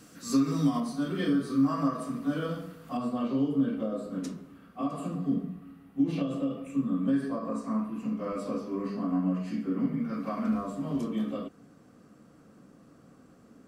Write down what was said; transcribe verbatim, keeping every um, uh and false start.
զննում անցնելու և զնման արդյունքները հանձնաժողով ներկայացնելու։ Արդյունքում Բուշ հաստատությունը մեծ պատասխանատվություն կայացված որոշման համար չի կրում, ինքը ընդամենը ասում է, որ ենթադրում